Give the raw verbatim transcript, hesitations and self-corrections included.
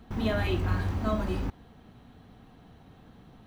มีอะไรอีกอะเล่ามาดิ